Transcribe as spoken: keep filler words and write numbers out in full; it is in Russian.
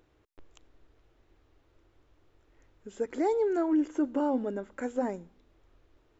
заглянем на улицу баумана в казань